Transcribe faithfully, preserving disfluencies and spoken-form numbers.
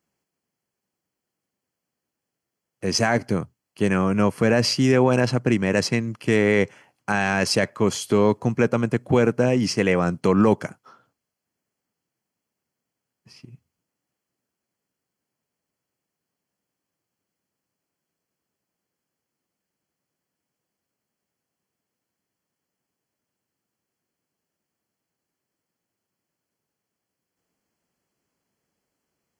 Exacto, que no, no fuera así de buenas a primeras en que ah, se acostó completamente cuerda y se levantó loca. Sí.